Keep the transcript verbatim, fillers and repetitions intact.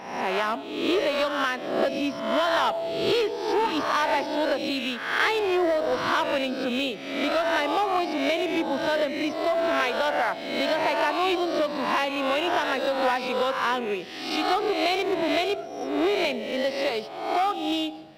Ja, deze jongeman, dat is well up. He's, he's always saw the T V. I knew what was happening to me because my mom went to many people, told them, please talk to my daughter because I cannot even talk to her anymore. Anytime I talk to her, she got angry. She talked to many people, many women in the church, told me